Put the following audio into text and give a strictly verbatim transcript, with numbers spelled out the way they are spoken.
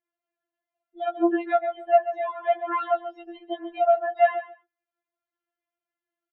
La pubblica amministrazione non ha la possibilità di